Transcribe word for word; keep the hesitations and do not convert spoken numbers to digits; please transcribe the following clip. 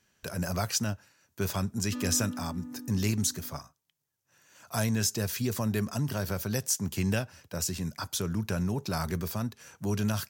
Ein Erwachsener befanden sich gestern Abend in Lebensgefahr. Eines der vier von dem Angreifer verletzten Kinder, das sich in absoluter Notlage befand, wurde nach